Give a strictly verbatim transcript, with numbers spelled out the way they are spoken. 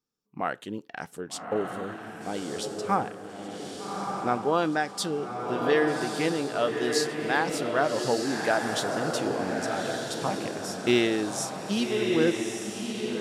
marketing efforts over my years of time. Now, going back to the very beginning of this massive rabbit hole we've gotten ourselves into on the Time Diapers podcast, is even with